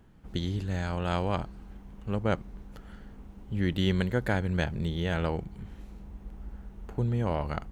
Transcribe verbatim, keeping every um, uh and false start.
ปีที่แล้วแล้วอะแล้วแบบอยู่ดีมันก็กลายเป็นแบบนี้อะเราพูดไม่ออกอะ